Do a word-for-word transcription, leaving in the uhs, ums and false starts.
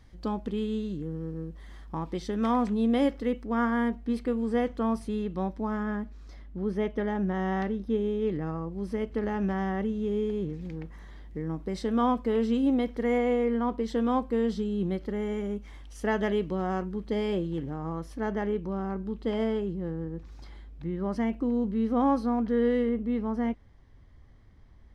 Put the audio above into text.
T'en prie, euh, empêchement, je n'y mettrai point, puisque vous êtes en si bon point. Vous êtes la mariée, là, vous êtes la mariée. L'empêchement que j'y mettrai, l'empêchement que j'y mettrai, sera d'aller boire bouteille, là, sera d'aller boire bouteille. Buvons un coup, buvons en deux, buvons un